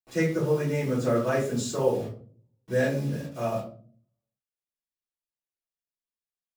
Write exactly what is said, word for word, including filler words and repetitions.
take the holy name as our life and soul, then uh,